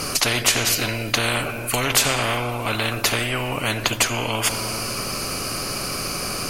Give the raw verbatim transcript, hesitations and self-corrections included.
stages in the Volta ao Alentejo and the Tour of